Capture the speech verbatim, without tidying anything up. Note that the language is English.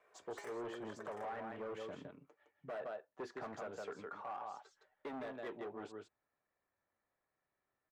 solution is to line the ocean, but this comes at a certain cost, in that it will